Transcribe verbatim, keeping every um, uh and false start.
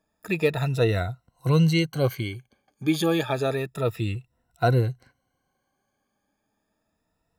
cricket हानजाया Ranji trophy, Vijay Hazare trophy आरो